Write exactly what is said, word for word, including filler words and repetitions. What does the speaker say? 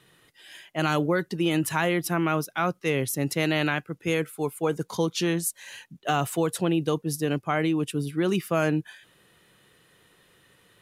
And I worked the entire time I was out there. Santana and I prepared for For the Culture's uh, four twenty Dopest Dinner Party, which was really fun.